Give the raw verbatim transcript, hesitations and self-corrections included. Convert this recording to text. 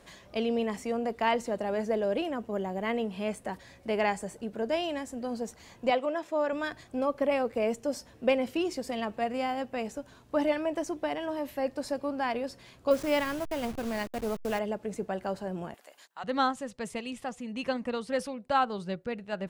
eliminación de calcio a través de la orina por la gran ingesta de grasas y proteínas. Entonces, de alguna forma, no creo que estos beneficios en la pérdida de peso pues realmente superen los efectos secundarios, considerando que la enfermedad cardiovascular es la principal causa de muerte. Además, especialistas indican que los resultados de pérdida de